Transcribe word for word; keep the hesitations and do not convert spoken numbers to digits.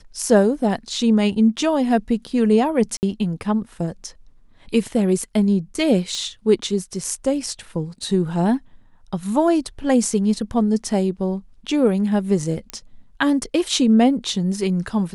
so that she may enjoy her peculiarity in comfort. If there is any dish which is distasteful to her, avoid placing it upon the table during her visit, and if she mentions in conversation